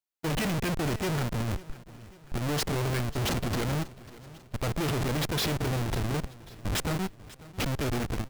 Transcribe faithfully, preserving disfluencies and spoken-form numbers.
Cualquier intento de quiebra con nuestro orden constitucional, el Partido Socialista siempre va a defender el Estado, su integridad territorial.